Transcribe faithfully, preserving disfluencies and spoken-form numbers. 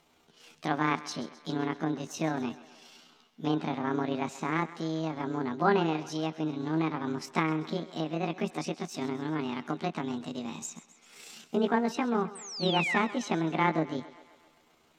trovarci in una condizione mentre eravamo rilassati, avevamo una buona energia, quindi non eravamo stanchi, e vedere questa situazione in una maniera completamente diversa. Quindi quando siamo rilassati siamo in grado di